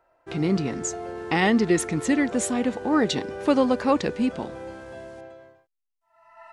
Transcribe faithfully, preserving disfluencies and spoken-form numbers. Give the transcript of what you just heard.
Indians, and it is considered the site of origin for the Lakota people.